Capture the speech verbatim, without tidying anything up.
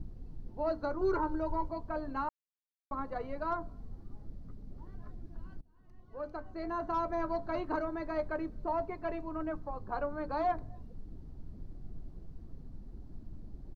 वो जरूर हम लोगों को कल ना वहां जाइएगा। वो सक्सेना साहब हैं, वो कई घरों में गए, करीब सौ के करीब उन्होंने घरों में गए